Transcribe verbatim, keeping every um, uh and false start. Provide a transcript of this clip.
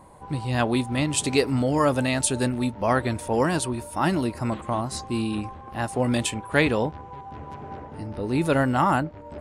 Yeah, we've managed to get more of an answer than we bargained for as we finally come across the aforementioned cradle. And believe it or not,